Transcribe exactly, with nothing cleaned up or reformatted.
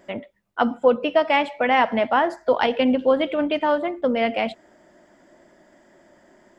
अब फोर्टी का कैश पड़ा है अपने पास, तो I can deposit twenty thousand, तो मेरा कैश